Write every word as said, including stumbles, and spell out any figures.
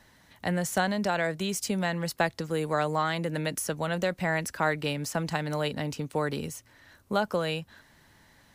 And the son and daughter of these two men, respectively, were aligned in the midst of one of their parents' card games sometime in the late nineteen forties. Luckily,